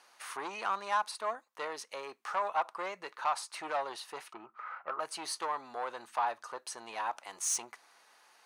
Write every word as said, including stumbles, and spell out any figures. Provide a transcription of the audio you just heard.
free on the App Store. There's a Pro upgrade that costs two dollars and fifty cents. It lets you store more than five clips in the app and sync